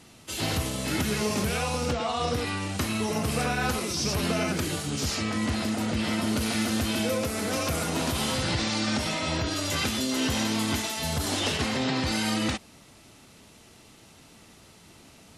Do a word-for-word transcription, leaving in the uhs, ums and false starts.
You'll never, darling, gonna find somebody else. You'll never.